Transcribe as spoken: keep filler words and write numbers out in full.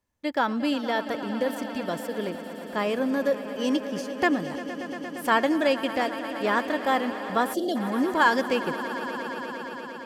ഒരു കമ്പിയില്ലാത്ത ഇന്റർസിറ്റി ബസ്സുകളിൽ കയറുന്നത് എനിക്കിഷ്ടമല്ല. സഡൻ ബ്രേക്കിട്ടാൽ യാത്രക്കാരൻ ബസിന്റെ മുൻഭാഗത്തേക്കെത്തും.